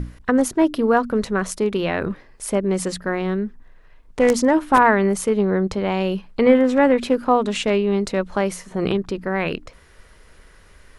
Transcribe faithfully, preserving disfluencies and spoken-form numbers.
"I must make you welcome to my studio," said Missus Graham. "There is no fire in the sitting room today, and it is rather too cold to show you into a place with an empty grate."